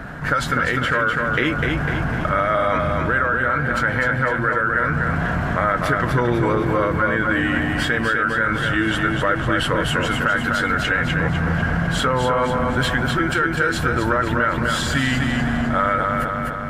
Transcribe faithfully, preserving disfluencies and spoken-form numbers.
Custom H R eight uh, radar gun. It's a handheld radar gun, uh, typical of uh, many of the same radar guns used by police officers. In fact, it's interchangeable. So uh, this concludes our test of the Rocky Mountain C. Uh,